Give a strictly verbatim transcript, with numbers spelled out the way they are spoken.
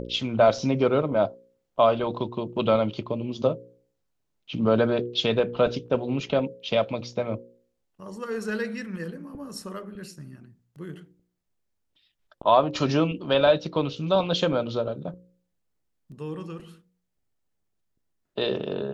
Şimdi dersini görüyorum ya, aile hukuku bu dönemki konumuzda. Şimdi böyle bir şeyde pratikte bulmuşken şey yapmak istemiyorum. Fazla özele girmeyelim ama sorabilirsin yani. Buyur. Abi çocuğun velayeti konusunda anlaşamıyorsunuz herhalde. Doğrudur. Ee,